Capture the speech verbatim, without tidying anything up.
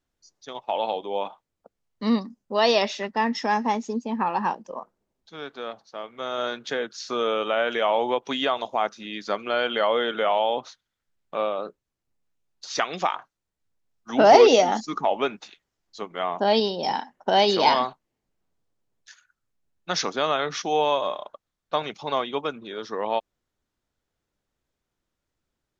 心情好了好多。嗯，我也是，刚吃完饭，心情好了好多。对的，咱们这次来聊个不一样的话题，咱们来聊一聊，呃，想法，如何可以啊，去思考问题，怎么样？可以呀，可以呀。行啊。那首先来说，当你碰到一个问题的时候，